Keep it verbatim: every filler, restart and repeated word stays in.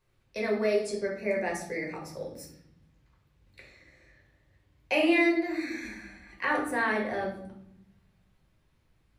in a way to prepare best for your households. And outside of